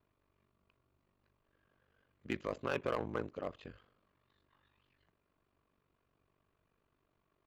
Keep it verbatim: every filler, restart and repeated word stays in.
Битва снайпером в Майнкрафте.